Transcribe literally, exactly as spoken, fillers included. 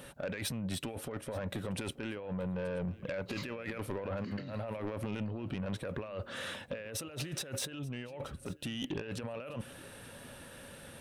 er det ikke sådan de store frygt for, at han kan komme til at spille i år, men øh, ja, det, det var ikke alt for godt, og han, han har nok i hvert fald lidt en hovedpine, han skal have plejet. Øh, så lad os lige tage til New York, fordi øh, Jamal Adams